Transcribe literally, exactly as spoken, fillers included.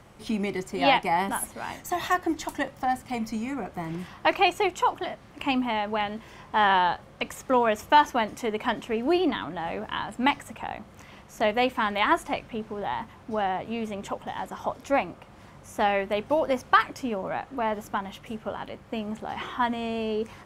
humidity, yeah, I guess. That's right. So how come chocolate first came to Europe then? Okay, so chocolate came here when uh, explorers first went to the country we now know as Mexico. So they found the Aztec people there were using chocolate as a hot drink. So they brought this back to Europe, where the Spanish people added things like honey